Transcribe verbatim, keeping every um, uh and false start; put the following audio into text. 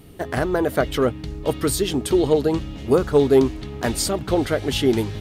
and manufacturer of precision tool holding, work holding and subcontract machining.